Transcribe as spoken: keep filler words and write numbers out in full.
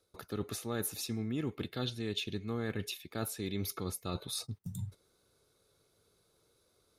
который посылается всему миру при каждой очередной ратификации Римского статуса.